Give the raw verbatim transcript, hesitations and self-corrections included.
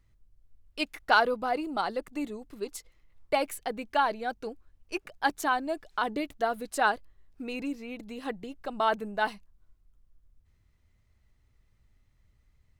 ਇੱਕ ਕਾਰੋਬਾਰੀ ਮਾਲਕ ਦੇ ਰੂਪ ਵਿੱਚ, ਟੈਕਸ ਅਧਿਕਾਰੀਆਂ ਤੋਂ ਇੱਕ ਅਚਾਨਕ ਆਡਿਟ ਦਾ ਵਿਚਾਰ ਮੇਰੀ ਰੀੜ੍ਹ ਦੀ ਹੱਡੀ ਕੰਬਾ ਦਿੰਦਾ ਹੈ।